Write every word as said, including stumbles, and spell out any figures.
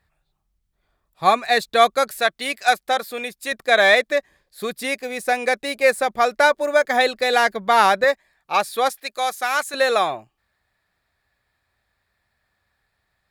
हम स्टॉकक सटीक स्तर सुनिश्चित करैत, सूचीक विसङ्गतिकेँ सफलतापूर्वक हल कयलाक बाद आश्वस्ति क साँस लेलहुँ।